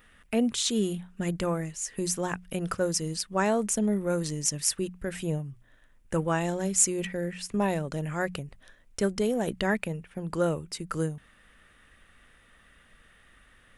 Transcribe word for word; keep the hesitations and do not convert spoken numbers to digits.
And she, my Doris, whose lap encloses wild summer roses of sweet perfume, the while I sued her, smiled and hearkened, till daylight darkened from glow to gloom.